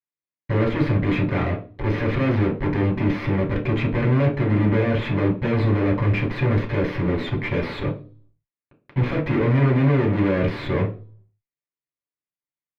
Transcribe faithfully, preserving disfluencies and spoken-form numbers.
Nella sua semplicità, questa frase è potentissima perché ci permette di liberarci dal peso della concezione stessa del successo. Infatti ognuno di noi è diverso.